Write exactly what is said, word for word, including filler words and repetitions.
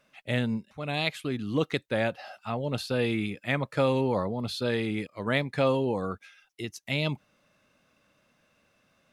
And when I actually look at that, I want to say Amoco, or I want to say Aramco, or it's Am.